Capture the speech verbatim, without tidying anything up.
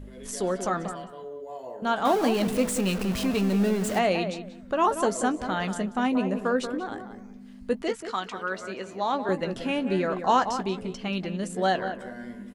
sorts are mis- not only in fixing and computing the moon's age, but also sometimes in finding the first month. But this controversy is longer than can be or ought to be contained in this letter.